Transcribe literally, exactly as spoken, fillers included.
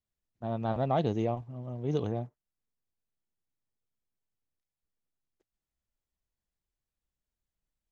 Là, là nó nói kiểu gì không? Ông ví dụ xem.